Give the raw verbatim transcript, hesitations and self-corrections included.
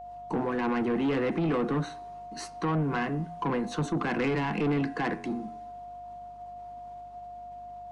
Como la mayoría de pilotos, Stoneman comenzó su carrera en el karting.